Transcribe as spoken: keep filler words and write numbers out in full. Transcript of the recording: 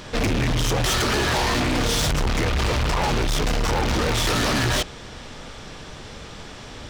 Inexhaustible armies forget the promise of progress and understanding.